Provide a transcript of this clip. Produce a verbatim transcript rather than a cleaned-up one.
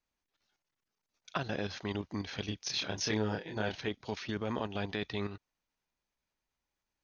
Alle elf Minuten verliebt sich ein Single in ein Fake-Profil beim Online-Dating.